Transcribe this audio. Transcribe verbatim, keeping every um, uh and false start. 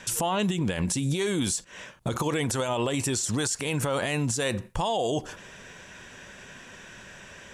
finding them to use. According to our latest Risk Info N Z poll,